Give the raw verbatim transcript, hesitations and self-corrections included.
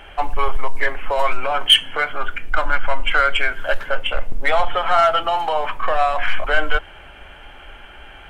Samples looking for lunch, persons coming from churches, et cetera. We also had a number of craft vendors